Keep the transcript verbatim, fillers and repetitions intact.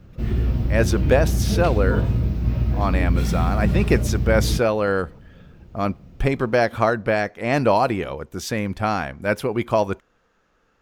as a bestseller on Amazon. I think it's a bestseller on paperback, hardback, and audio at the same time. That's what we call the